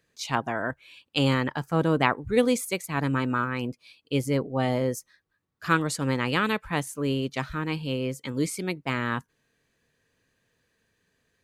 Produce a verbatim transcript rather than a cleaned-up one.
each other. And a photo that really sticks out in my mind is it was Congresswoman Ayanna Pressley, Jahana Hayes, and Lucy McBath